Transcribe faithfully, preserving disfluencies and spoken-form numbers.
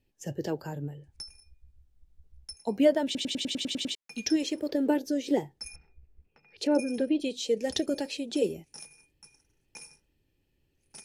zapytał Karmel. Obiadam się i czuję się potem bardzo źle. Chciałabym dowiedzieć się, dlaczego tak się dzieje.